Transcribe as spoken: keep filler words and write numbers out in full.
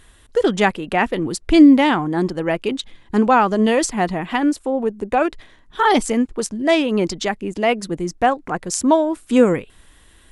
Little Jacky Gaffin was pinned down under the wreckage, and while the nurse had her hands full with the goat, Hyacinth was laying into Jacky's legs with his belt like a small fury.